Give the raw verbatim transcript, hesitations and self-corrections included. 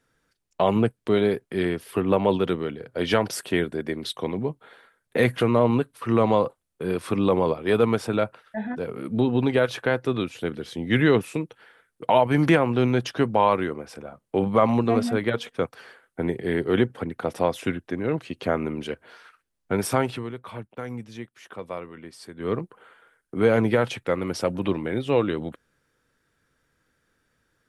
Anlık böyle e, fırlamaları böyle. e, Jump scare dediğimiz konu bu. Ekrana anlık fırlama e, fırlamalar. Ya da mesela Aha. e, bu bunu gerçek hayatta da düşünebilirsin. Yürüyorsun. Abim bir anda önüne çıkıyor, bağırıyor mesela. O ben burada Hı mesela hı. gerçekten hani e, öyle bir panik hata sürükleniyorum ki kendimce. Hani sanki böyle kalpten gidecekmiş kadar böyle hissediyorum. Ve hani gerçekten de mesela bu durum beni zorluyor. Bu